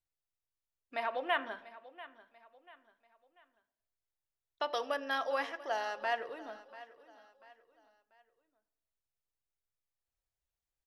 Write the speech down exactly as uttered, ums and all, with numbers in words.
Mày học bốn năm hả? Mày học bốn năm hả? Mày học bốn năm hả? Mày học bốn năm hả? Tao tưởng bên uh, u e hát là ba rưỡi mà.